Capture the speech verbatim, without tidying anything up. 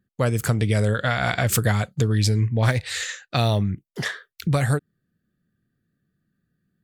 why they've come together. I, I forgot the reason why. Um, but her